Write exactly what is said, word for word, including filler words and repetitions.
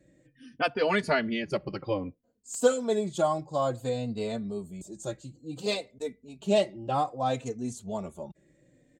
Not the only time he ends up with a clone. So many Jean-Claude Van Damme movies. It's like you, you can't you can't not like at least one of them.